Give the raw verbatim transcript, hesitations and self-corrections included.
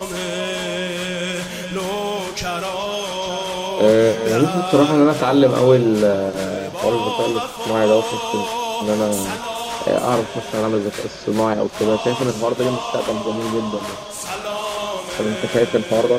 نفسي بصراحة ان انا اتعلم اول حوار الذكاء الاصطناعي ده، وفكرة ان انا اعرف مثلا اعمل الذكاء الصناعي او كده. شايف ان الحوار ده ليه مستقبل جميل جدا. طب انت شايف الحوار ده؟